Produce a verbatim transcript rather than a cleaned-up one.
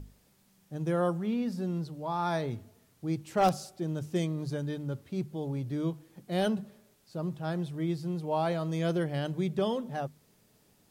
And there are reasons why we trust in the things and in the people we do, and sometimes reasons why, on the other hand, we don't have.